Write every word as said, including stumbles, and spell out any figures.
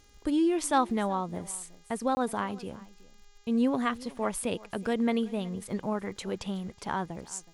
But you yourself know all this, as well as I do, and you will have to forsake a good many things in order to attain to others.